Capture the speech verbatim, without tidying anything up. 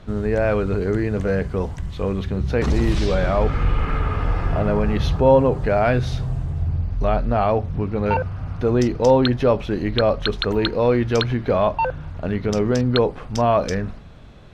in the air with the arena vehicle. So we're just going to take the easy way out, and then when you spawn up, guys, like now, we're going to delete all your jobs that you got. Just delete all your jobs you got, and you're going to ring up Martin